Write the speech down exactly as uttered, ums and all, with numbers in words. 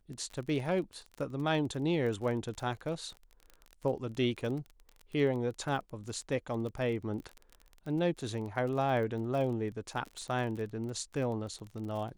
"It's to be hoped that the mountaineers won't attack us," thought the deacon, hearing the tap of the stick on the pavement, and noticing how loud and lonely the tap sounded in the stillness of the night.